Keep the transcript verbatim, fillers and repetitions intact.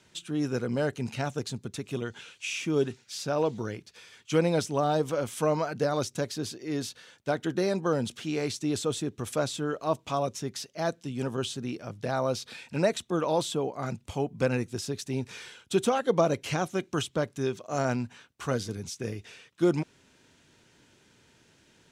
history that American Catholics in particular should celebrate. Joining us live from Dallas, Texas is Doctor Dan Burns, P H D, Associate Professor of Politics at the University of Dallas, and an expert also on Pope Benedict the sixteenth, to talk about a Catholic perspective on President's Day. Good morning.